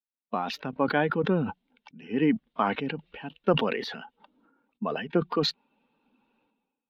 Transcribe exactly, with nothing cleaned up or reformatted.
Pasta पकाएको त धेरै पाकेर फ्यात्त परेछ। मलाई त कस